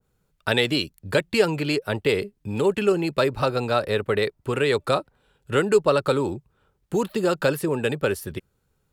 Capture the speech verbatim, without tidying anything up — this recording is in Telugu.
అనేది గట్టి అంగిలి అంటే నోటిలోని పైభాగంగా ఏర్పడే పుర్రె యొక్క రెండు పలకలు పూర్తిగా కలిసి ఉండని పరిస్థితి.